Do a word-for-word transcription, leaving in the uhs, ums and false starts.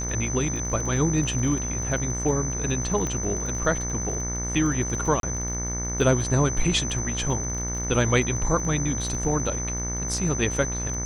and elated by my own ingenuity in having formed an intelligible and practicable theory of the crime, that I was now impatient to reach home, that I might impart my news to Thorndyke and see how they affected him